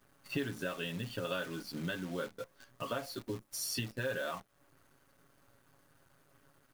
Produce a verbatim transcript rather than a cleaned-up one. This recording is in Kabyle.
tirzaɣ-inek ɣer uzmal web ɣas ur tessit ara